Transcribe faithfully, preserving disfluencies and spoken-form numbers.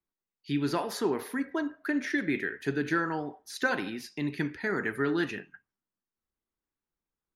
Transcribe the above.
He was also a frequent contributor to the journal "Studies in Comparative Religion".